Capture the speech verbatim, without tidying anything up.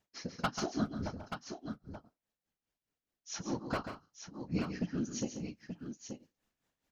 そうか、そうか、そういうフランス、フランス。